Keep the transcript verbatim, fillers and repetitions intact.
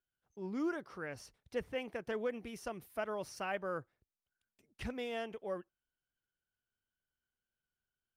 ludicrous to think that there wouldn't be some federal cyber command or